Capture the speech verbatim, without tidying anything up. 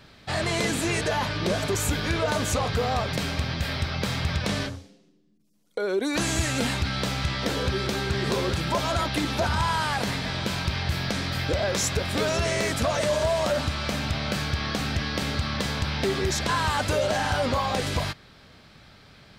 Nézz ide, mert a szívem szakad. Örülj, örülj, hogy van, aki vár, este fölét hajol, és átölel majd.